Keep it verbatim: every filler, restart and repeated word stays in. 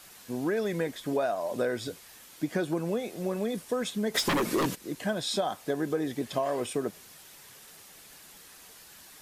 really mixed well. There's because when we when we first mixed it, it, it, it kind of sucked. Everybody's guitar was sort of